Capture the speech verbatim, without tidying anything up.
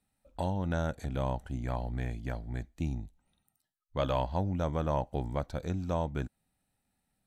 آن الی قیام یوم الدین ولا حول ولا قوة الا بالله.